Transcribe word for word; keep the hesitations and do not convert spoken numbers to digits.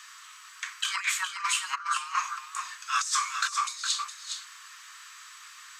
twenty-four hours from now, uh, some, some, some.